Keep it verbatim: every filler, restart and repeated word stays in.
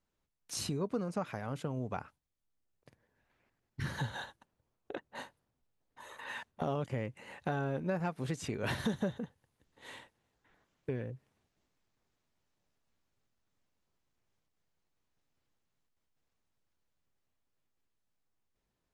企鹅不能算海洋生物吧？OK，呃，那它不是企鹅。对，